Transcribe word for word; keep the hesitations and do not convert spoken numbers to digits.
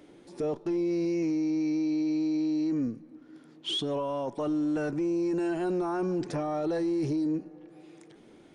مستقيم صراط الذين أنعمت عليهم